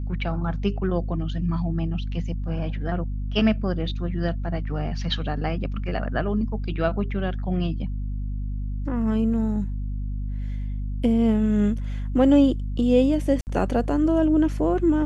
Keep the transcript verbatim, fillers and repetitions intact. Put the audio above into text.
escuchado un artículo o conocen más o menos qué se puede ayudar o qué me podrías tú ayudar para yo asesorarla a ella, porque la verdad lo único que yo hago es llorar con ella. Ay, no. Em, bueno, ¿y, y ella se está tratando de alguna forma?